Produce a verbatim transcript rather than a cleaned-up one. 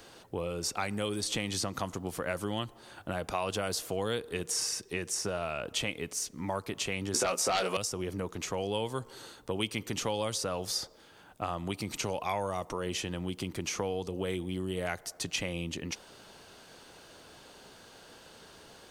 was, I know this change is uncomfortable for everyone, and I apologize for it. It's it's uh, cha- it's market changes outside of us that we have no control over, but we can control ourselves. Um, we can control our operation, and we can control the way we react to change. And